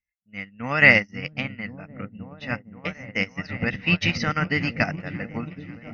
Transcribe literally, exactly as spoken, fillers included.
Nel nuorese e nella provincia estese superfici sono dedicate alle colture.